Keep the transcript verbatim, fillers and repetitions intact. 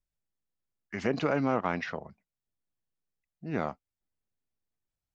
Eventuell mal reinschauen. Ja.